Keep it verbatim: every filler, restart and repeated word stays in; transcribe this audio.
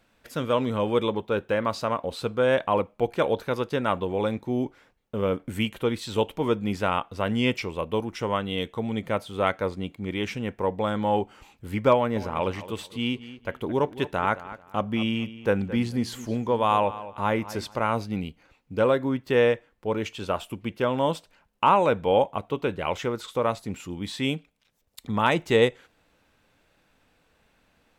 Chcem veľmi hovoriť, lebo to je téma sama o sebe, ale pokiaľ odchádzate na dovolenku, vy, ktorí ste zodpovední za, za niečo, za doručovanie, komunikáciu s zákazníkmi, riešenie problémov, vybavovanie záležitostí, tak to urobte tak, aby ten biznis fungoval aj cez prázdniny. Delegujte, poriešte zastupiteľnosť, alebo, a toto je ďalšia vec, ktorá s tým súvisí, majte